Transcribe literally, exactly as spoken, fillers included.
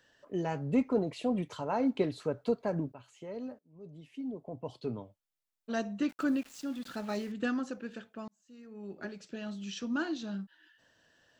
La déconnexion du travail, qu'elle soit totale ou partielle, modifie nos comportements. La déconnexion du travail, évidemment, ça peut faire penser au- à l'expérience du chômage.